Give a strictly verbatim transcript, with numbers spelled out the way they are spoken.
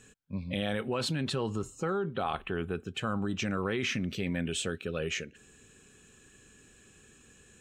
Mm-hmm. And it wasn't until the third Doctor that the term regeneration came into circulation.